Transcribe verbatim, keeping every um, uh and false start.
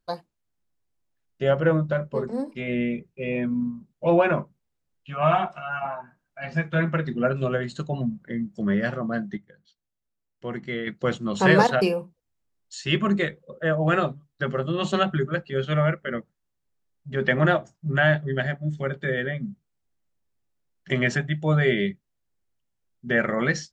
Ah, Te iba a preguntar ujú. porque, em, o bueno, yo a, a, a ese actor en particular no lo he visto como en comedias románticas, porque pues no A sé, o sea, Matthew. sí, porque, eh, o bueno, de pronto no son las películas que yo suelo ver, pero yo tengo una, una imagen muy fuerte de él en, en ese tipo de, de roles